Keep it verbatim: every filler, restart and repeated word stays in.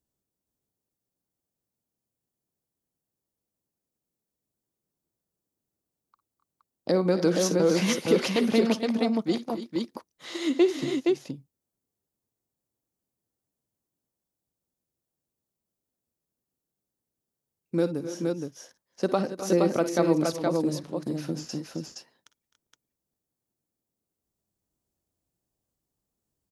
Eu, meu Deus do céu, eu quebrei, eu quebrei meu bico, bico. Enfim, enfim. Meu Deus, meu Deus. Você, você, você praticava algum praticava algum esporte na infância?